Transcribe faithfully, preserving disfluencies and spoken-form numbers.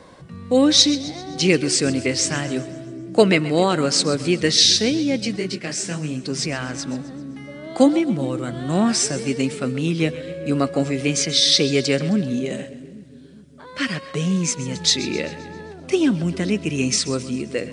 Hoje, dia do seu aniversário, comemoro a sua vida cheia de dedicação e entusiasmo. Comemoro a nossa vida em família e uma convivência cheia de harmonia. Parabéns, minha tia. Tenha muita alegria em sua vida.